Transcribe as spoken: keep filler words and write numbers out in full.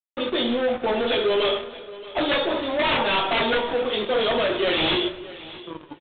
pípé yìí ń pọ̀ múlẹ̀ lọ́mọ. Ó yẹ kó ti wá ọ̀nà àbáyọ fún nǹkan yọmọ ìjẹrìí.